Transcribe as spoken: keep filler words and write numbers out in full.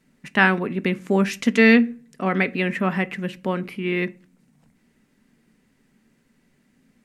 understand what you've been forced to do, or might be unsure how to respond to you.